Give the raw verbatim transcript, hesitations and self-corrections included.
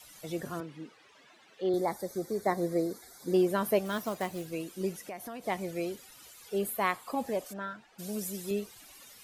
j'ai grandi. Et la société est arrivée, les enseignements sont arrivés, l'éducation est arrivée et ça a complètement bousillé